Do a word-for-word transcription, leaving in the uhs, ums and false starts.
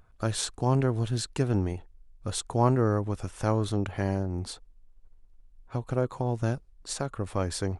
I squander what is given me, a squanderer with a thousand hands. How could I call that sacrificing?